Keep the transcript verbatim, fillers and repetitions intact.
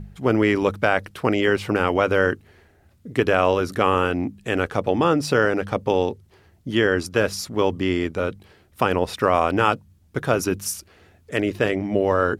when we look back twenty years from now, whether Goodell is gone in a couple months or in a couple years, this will be the final straw, not because it's anything more